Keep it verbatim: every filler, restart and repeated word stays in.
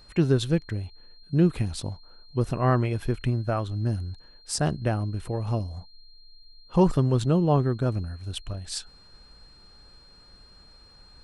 After this victory, Newcastle, with an army of fifteen thousand men, sat down before Hull. Hotham was no longer governor of this place.